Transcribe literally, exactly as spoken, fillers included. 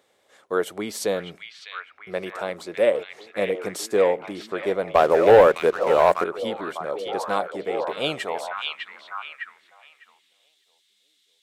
Whereas we sin many times a day, and it can still be forgiven by the Lord, that the author of Hebrews notes. He does not give aid to angels.